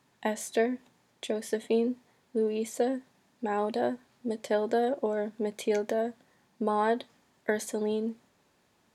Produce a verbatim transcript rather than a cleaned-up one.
Esther, Josephine, Louisa, Mauda, Matilda or Matilda, Maud, Ursuline,